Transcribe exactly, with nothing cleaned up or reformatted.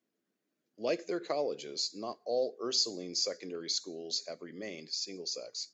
Like their colleges, not all Ursuline secondary schools have remained single-sex.